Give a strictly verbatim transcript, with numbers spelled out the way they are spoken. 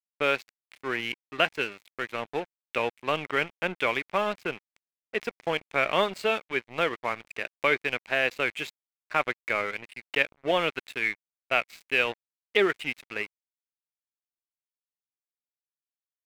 first three letters, for example, Dolph Lundgren and Dolly Parton. It's a point per answer with no requirement to get both in a pair, so just have a go, and if you get one of the two, that's still irrefutably